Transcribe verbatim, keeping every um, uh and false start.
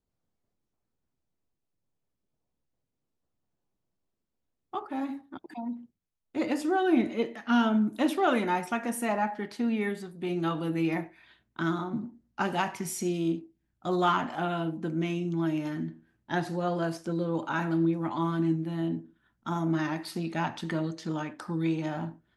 Okay, okay. It- It's really it um it's really nice. Like I said, after two years of being over there, um, I got to see a lot of the mainland as well as the little island we were on, and then um I actually got to go to like Korea